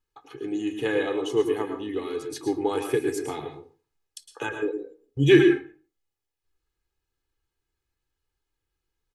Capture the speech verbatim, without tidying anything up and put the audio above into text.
in the U K. I'm not sure if you have with you guys. It's called MyFitnessPal. And you do.